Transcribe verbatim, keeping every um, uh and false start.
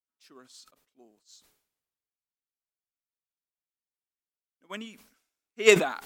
rapturous applause. When you hear that,